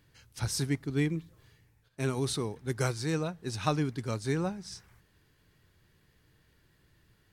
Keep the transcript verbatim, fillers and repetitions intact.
Pacific Rim, and also the Godzilla is Hollywood Godzillas.